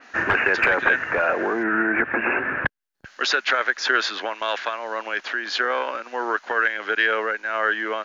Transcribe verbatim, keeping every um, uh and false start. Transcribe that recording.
Merced traffic, uh, where's your position? Merced traffic, Cirrus is one mile final, runway three zero, and we're recording a video right now. Are you on?